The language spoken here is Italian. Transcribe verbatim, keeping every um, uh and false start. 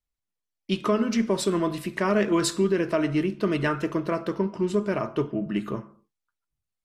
I coniugi possono modificare o escludere tale diritto mediante contratto concluso per atto pubblico.